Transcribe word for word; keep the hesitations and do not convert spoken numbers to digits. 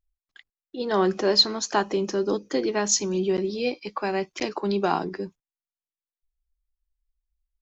Inoltre sono state introdotte diverse migliorie e corretti alcuni bug.